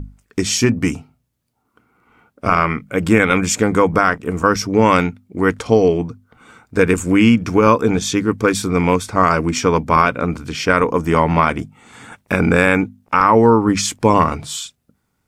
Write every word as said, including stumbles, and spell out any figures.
it should be. Um, again, I'm just going to go back. In verse one, we're told that if we dwell in the secret place of the Most High, we shall abide under the shadow of the Almighty. And then our response